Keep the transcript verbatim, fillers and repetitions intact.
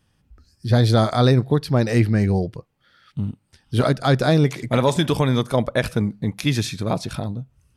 zijn ze daar alleen op korte termijn even mee geholpen. Hmm. Dus uit, uiteindelijk... Maar er was nu toch gewoon in dat kamp echt een, een crisissituatie gaande?